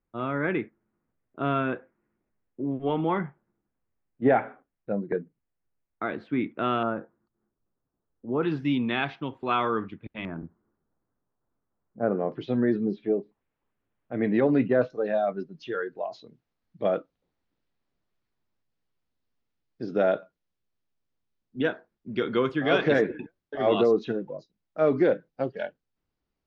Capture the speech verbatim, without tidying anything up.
Alrighty. Uh, one more? Yeah, sounds good. All right, sweet. Uh, what is the national flower of Japan? I don't know. For some reason, this feels. I mean, the only guess that I have is the cherry blossom, but is that? Yep. Go go with your gut. Okay, I'll go with cherry blossom. Oh, good. Okay.